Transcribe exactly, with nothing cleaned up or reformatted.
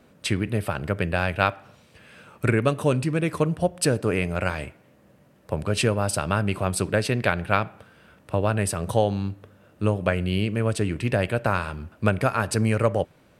ชีวิตในฝันก็เป็นได้ครับหรือบางคนที่ไม่ได้ค้นพบเจอตัวเองอะไรผมก็เชื่อว่าสามารถมีความสุขได้เช่นกันครับเพราะว่าในสังคมโลกใบนี้ไม่ว่าจะอยู่ที่ใดก็ตามมันก็อาจจะมีระบบ